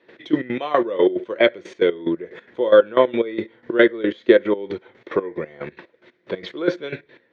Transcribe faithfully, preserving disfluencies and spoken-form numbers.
tomorrow for episode for our normally regular scheduled program. Thanks for listening.